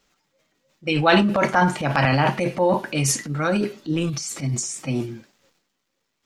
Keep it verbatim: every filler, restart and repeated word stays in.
De igual importancia para el arte pop es Roy Lichtenstein.